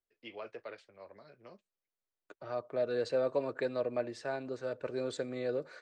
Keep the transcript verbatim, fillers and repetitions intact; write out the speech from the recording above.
igual te parece normal, ¿no? Ah, claro, ya se va como que normalizando, se va perdiendo ese miedo.